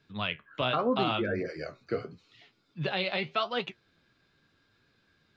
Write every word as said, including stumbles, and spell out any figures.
Like, but, Probably, um, yeah, yeah, yeah. Go ahead. I I felt like